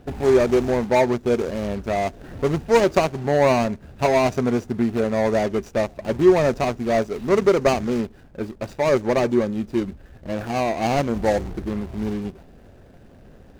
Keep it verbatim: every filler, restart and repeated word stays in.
Hopefully I'll get more involved with it. And uh, but before I talk more on how awesome it is to be here and all that good stuff, I do want to talk to you guys a little bit about me as, as far as what I do on YouTube and how I'm involved with the gaming community.